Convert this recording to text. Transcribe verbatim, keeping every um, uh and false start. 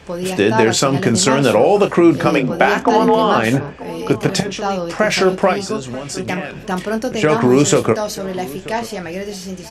There's some concern that all the crude coming back online could potentially pressure prices once again. Joe Caruso.